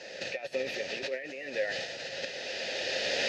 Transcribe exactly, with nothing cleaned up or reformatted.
Got something. You go right in there.